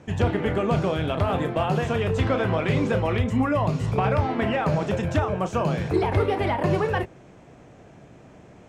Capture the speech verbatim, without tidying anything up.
Yo que pico loco en la radio, ¿vale? Soy el chico de Molins, de Molins Moulons. Varón me llamo, yo te llamo, soy la rubia de la radio, voy mar...